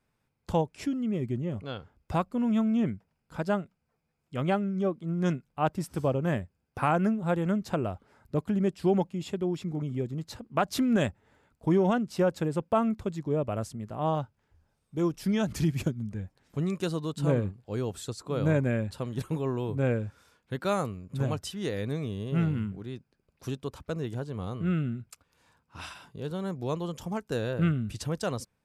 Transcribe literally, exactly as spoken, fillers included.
더 큐님의 의견이에요. 네. 박근홍 형님 가장 영향력 있는 아티스트 발언에 반응하려는 찰나 너클림의 주워먹기 섀도우 신공이 이어지니 참, 마침내 고요한 지하철에서 빵 터지고야 말았습니다. 아 매우 중요한 드립이었는데 본인께서도 참 네. 어이없으셨을 거예요. 네네. 참 이런 걸로. 네. 그러니까 정말 네. 티비 예능이 음. 우리 굳이 또 탑밴드 얘기하지만 음. 아, 예전에 무한도전 처음 할 때 음. 비참했지 않았어?